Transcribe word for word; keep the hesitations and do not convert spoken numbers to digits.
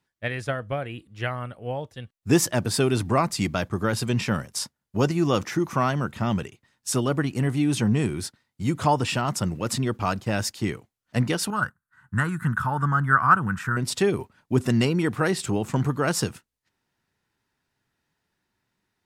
That is our buddy, John Walton. This episode is brought to you by Progressive Insurance. Whether you love true crime or comedy, celebrity interviews or news, you call the shots on what's in your podcast queue. And guess what? Now you can call them on your auto insurance too with the Name Your Price tool from Progressive.